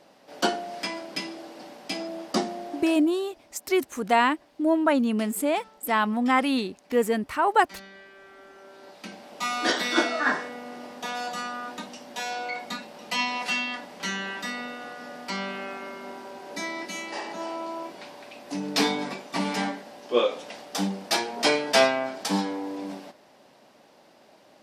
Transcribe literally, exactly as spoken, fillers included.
बेनि स्ट्रिट फुडआ मुम्बाइनि मोनसे जामुंआरि गोजोनथाव बाथ्रा।